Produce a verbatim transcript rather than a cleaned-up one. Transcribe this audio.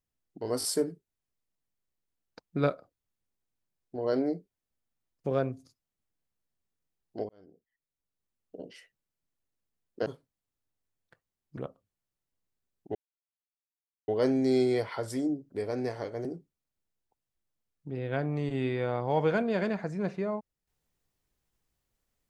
ممثل. لا. مغني. مغني. مغني. ماشي. لا. لا. مغني حزين بيغني أغاني. بيغني. هو بيغني اغاني حزينه فيها.